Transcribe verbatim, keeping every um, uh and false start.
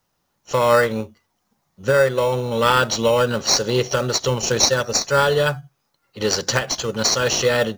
firing very long, large line of severe thunderstorms through South Australia. It is attached to an associated